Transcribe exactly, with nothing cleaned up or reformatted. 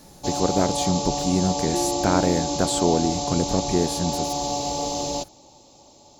ricordarci un pochino che stare da soli con le proprie sensazioni